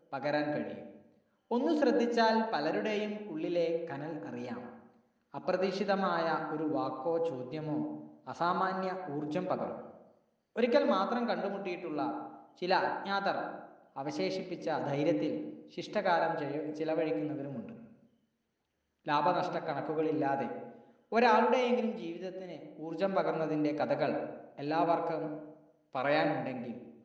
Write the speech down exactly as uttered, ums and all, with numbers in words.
പകരാൻ കഴിയും. ഒന്ന് ശ്രദ്ധിച്ചാൽ പലരുടെയും ഉള്ളിലെ കനൽ അറിയാം. അപ്രതീക്ഷിതമായ ഒരു വാക്കോ ചോദ്യമോ അസാമാന്യ ഊർജം പകരും. ഒരിക്കൽ മാത്രം കണ്ടുമുട്ടിയിട്ടുള്ള ചില അജ്ഞാതർ അവശേഷിപ്പിച്ച ധൈര്യത്തിൽ ശിഷ്ടകാലം ചിലവഴിക്കുന്നവരുമുണ്ട്. ലാഭനഷ്ട കണക്കുകളില്ലാതെ ഒരാളുടെയെങ്കിലും ജീവിതത്തിന് ഊർജം പകർന്നതിൻ്റെ കഥകൾ എല്ലാവർക്കും പറയാനുണ്ടെങ്കിൽ